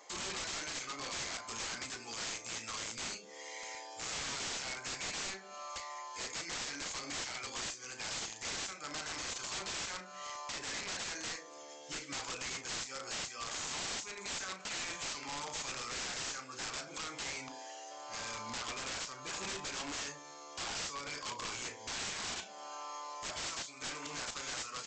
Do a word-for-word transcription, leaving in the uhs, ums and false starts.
Untuk anak Surabaya, kami temukan di Noi ini, harganya يتم تكلفها مش على وزن من العشرين درسا ضمن استخدام بسام اداری مسئله یک مقاله بسیار بسیار خاص بنویسم که شما فالوورای عزیزم رو دعوت میکنم که این مقاله رو اصلا بخونید به نام آثار آگاهی بشر و پس از خوندن اون حتما نظرات